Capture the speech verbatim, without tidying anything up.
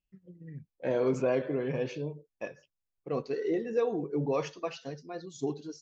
É, o Zach, o Ray Hatch, é. Pronto, eles eu, eu gosto bastante, mas os outros,